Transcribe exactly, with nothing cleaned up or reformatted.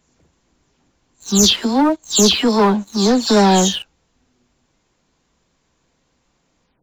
Ничего, ничего не знаешь.